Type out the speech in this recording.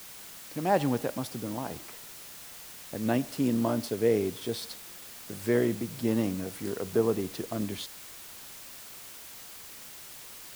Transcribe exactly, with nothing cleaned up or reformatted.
You can imagine what that must have been like. At nineteen months of age, just the very beginning of your ability to understand.